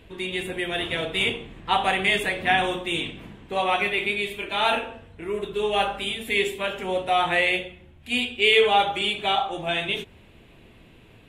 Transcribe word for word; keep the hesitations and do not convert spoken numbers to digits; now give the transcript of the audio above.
ये सभी हमारी क्या होती है, अपरिमेय संख्याएं होती हैं। तो अब आगे देखेंगे इस प्रकार रूट दो व तीन से स्पष्ट होता है कि ए व बी का उभयनिष्ठ